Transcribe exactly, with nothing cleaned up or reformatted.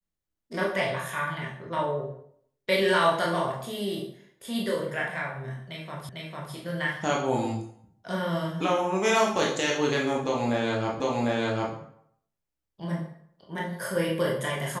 แล้วแต่ละครั้งอะเราเป็นเราตลอดที่ที่โดนกระทำอะในความในความคิดนุ่นนะครับ ผมเออเราไม่ต้องเปิดใจคุยกันตรงๆเลยเหรอครับตรงเลยเหรอครับมันมันเคยเปิดใจแต่เขา